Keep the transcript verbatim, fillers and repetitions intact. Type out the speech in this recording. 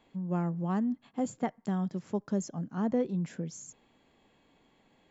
while one has stepped down to focus on other interests.